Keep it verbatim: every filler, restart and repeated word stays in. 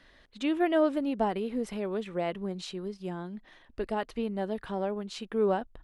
Did you ever know of anybody whose hair was red when she was young, but got to be another color when she grew up?